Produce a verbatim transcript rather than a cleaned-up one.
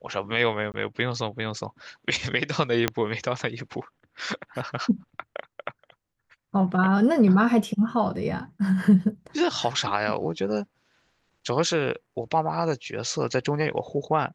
我说没有没有没有，不用送不用送，没没到那一步，没到那一步。好吧，那你妈还挺好的呀。这好啥呀？我觉得主要是我爸妈的角色在中间有个互换，